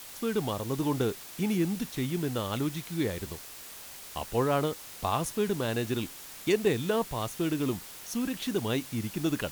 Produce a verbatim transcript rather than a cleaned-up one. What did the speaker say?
Password മറന്നതുകൊണ്ട് ഇനി എന്തു ചെയ്യുമെന്ന് ആലോചിക്കുകയായിരുന്നു. അപ്പോഴാണ് പാസ്വേഡ് മാനേജറിൽ എന്റെ എല്ലാ പാസ്വേഡുകളും സുരക്ഷിതമായി ഇരിക്കുന്നത് കണ്ടത്.